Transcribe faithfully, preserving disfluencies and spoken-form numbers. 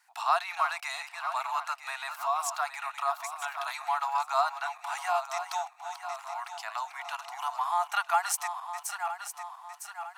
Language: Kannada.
ಭಾರಿ ಮಳೆಗೆ ಪರ್ವತದ ಮೇಲೆ ಫಾಸ್ಟ್ ಆಗಿರೋ ಟ್ರಾಫಿಕ್ ನಲ್ಲಿ ಡ್ರೈವ್ ಮಾಡುವಾಗ ನಂಗೆ ಭಯ ಆಗ್ತಿತ್ತು. ರೋಡ್ ಕೆಲವು ಮೀಟರ್ ದೂರ ಮಾತ್ರ ಕಾಣಿಸ್ತಿತ್ತು.